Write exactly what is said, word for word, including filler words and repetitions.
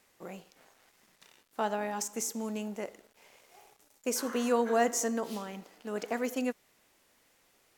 Father, I ask this morning that this will be your words and not mine. Lord, everything